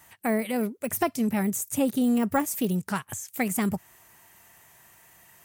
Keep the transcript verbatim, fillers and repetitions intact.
or, or expecting parents taking a breastfeeding class, for example.